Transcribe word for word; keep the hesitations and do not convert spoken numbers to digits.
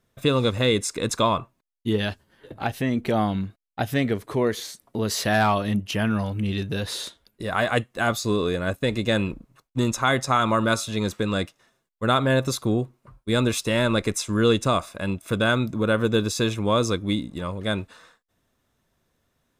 feeling of, hey, it's it's gone. Yeah, I think um I think of course LaSalle in general needed this. Yeah, I, I absolutely, and I think again the entire time our messaging has been like, we're not mad at the school. We understand like it's really tough, and for them, whatever the decision was, like we, you know, again,